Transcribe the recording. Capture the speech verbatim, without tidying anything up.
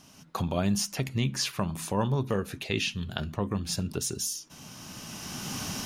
Combines techniques from formal verification and program synthesis.